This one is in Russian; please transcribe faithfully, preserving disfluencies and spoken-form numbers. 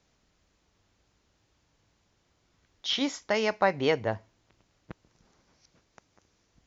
чистая победа